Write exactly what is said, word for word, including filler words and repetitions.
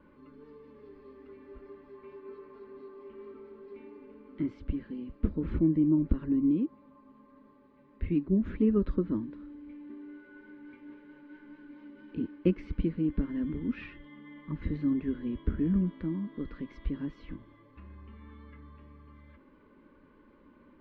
Inspirez profondément par le nez, puis gonflez votre ventre. Et expirez par la bouche en faisant durer plus longtemps votre expiration.